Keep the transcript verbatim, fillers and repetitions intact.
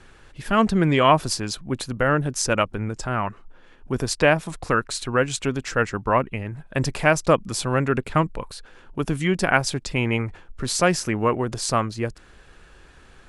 He found him in the offices which the Baron had set up in the town, with a staff of clerks to register the treasure brought in and to cast up the surrendered account books, with a view to ascertaining precisely what were the sums yet.